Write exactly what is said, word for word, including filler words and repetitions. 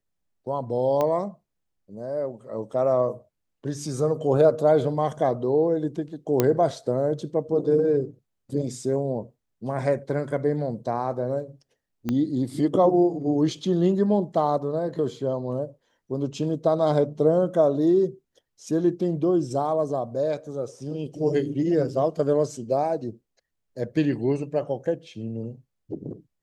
com a bola, né? O, o cara precisando correr atrás do marcador, ele tem que correr bastante para poder vencer um- uma retranca bem montada, né? E, e fica o, o estilingue montado, né? Que eu chamo, né? Quando o time está na retranca ali, se ele tem dois alas abertas assim, correrias, alta velocidade, é perigoso para qualquer time, né?